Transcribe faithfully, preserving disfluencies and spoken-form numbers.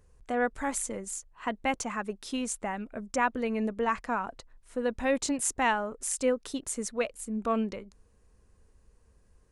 Their oppressors had better have accused them of dabbling in the black art, for the potent spell still keeps his wits in bondage.